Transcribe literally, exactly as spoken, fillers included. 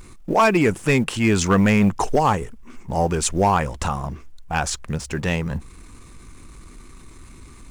"Why do you think he has remained quiet all this while, Tom?" asked Mister Damon.